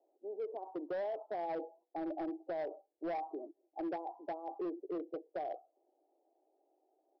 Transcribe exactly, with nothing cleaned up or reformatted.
You just have to go outside and, and start walking. And that, that is, is the start.